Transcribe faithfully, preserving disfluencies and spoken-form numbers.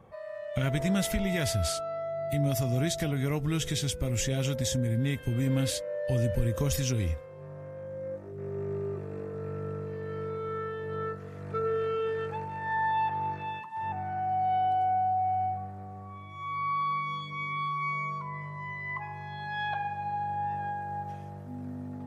Αγαπητοί μας φίλοι, γεια σας. Είμαι ο Θοδωρής Καλογερόπουλος και σας παρουσιάζω τη σημερινή εκπομπή μας «Ο Διπορικός στη ζωή».